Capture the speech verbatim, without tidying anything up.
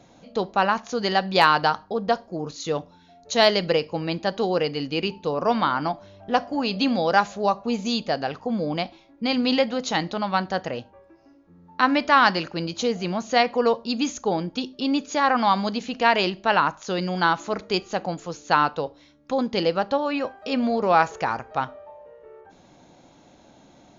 Palazzo della Biada o d'Accursio, celebre commentatore del diritto romano, la cui dimora fu acquisita dal comune nel milleduecentonovantatré. A metà del quindicesimo secolo i Visconti iniziarono a modificare il palazzo in una fortezza con fossato, ponte levatoio e muro a scarpa.